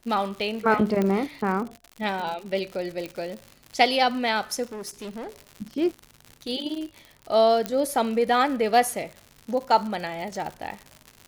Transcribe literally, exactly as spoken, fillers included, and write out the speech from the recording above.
Mountain है। Mountain है, हाँ। हाँ बिल्कुल बिल्कुल। चलिए अब मैं आपसे पूछती हूँ जी। कि अ, जो संविधान दिवस है वो कब मनाया जाता है?